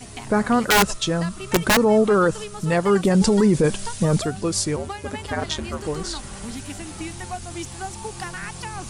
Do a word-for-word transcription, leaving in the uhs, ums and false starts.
Back on Earth, Jim. The good old Earth. Never again to leave it, answered Lucille, with a catch in her voice.